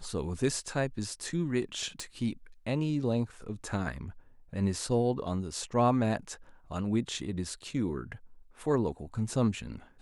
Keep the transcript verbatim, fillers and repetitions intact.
so this type is too rich to keep any length of time and is sold on the straw mat on which it is cured for local consumption.